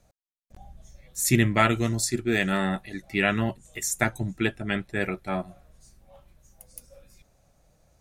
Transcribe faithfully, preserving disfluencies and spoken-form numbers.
Sin embargo, no sirve de nada, el tirano está completamente derrotado.